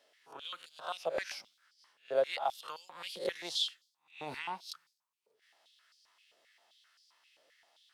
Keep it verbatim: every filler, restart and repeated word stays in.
Μου λέω και μετά θα παίξουμε. Δηλαδή αυτό με έχει κερδίσει. Mm-hmm.